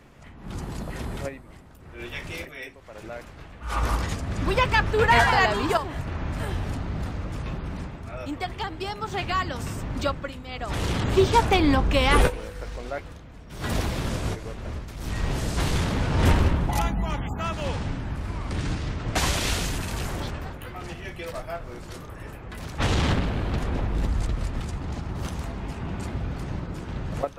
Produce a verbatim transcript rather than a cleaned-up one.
Ay, pero ya que, güey. Para el lag. ¡Voy a capturar al anillo! Nada. Intercambiemos regalos. Yo primero. Fíjate en lo que hace. Puede estar con lag. ¡Blanco avistado! Yo quiero bajar, pues.